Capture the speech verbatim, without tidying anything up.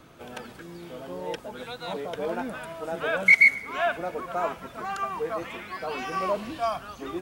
Fue una, una, una cortada, porque fue de hecho, estaba volviendo la